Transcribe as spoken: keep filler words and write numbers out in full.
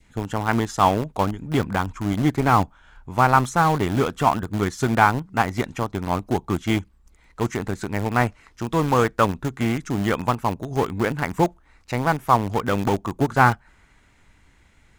không trăm hai mươi sáu có những điểm đáng chú ý như thế nào và làm sao để lựa chọn được người xứng đáng đại diện cho tiếng nói của cử tri. Câu chuyện thời sự ngày hôm nay, chúng tôi mời Tổng thư ký Chủ nhiệm Văn phòng Quốc hội Nguyễn Hạnh Phúc, Chánh Văn phòng Hội đồng Bầu cử Quốc gia